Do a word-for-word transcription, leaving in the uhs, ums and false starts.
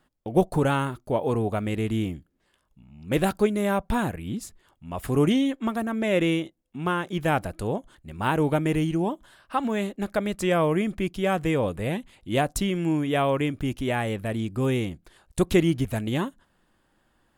Gũkũra kwa ũrũgamĩrĩri. Mĩthako-inĩ ya Paris, mabũrũri magana merĩ ma ithathatũ nĩ marũgamĩrĩirwo hamwe na kamĩtĩ ya Olympic ya thĩ yothe ya timu ya Olympic ya ethari ngũĩ. Tũkĩringithania